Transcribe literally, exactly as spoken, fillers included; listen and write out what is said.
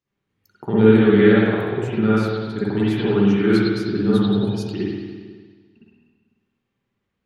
Condamné aux guerres par contumace pour ses convictions religieuses, ses biens sont confisqués.